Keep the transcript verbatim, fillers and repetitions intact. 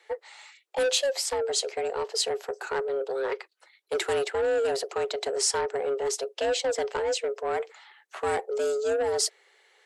and Chief Cybersecurity Officer for Carbon Black. In twenty twenty, he was appointed to the Cyber Investigations Advisory Board for the U S